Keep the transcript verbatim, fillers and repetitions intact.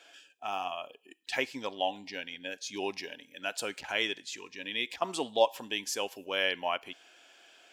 uh, taking the long journey, and that's your journey, and that's okay that it's your journey. And it comes a lot from being self-aware, in my opinion.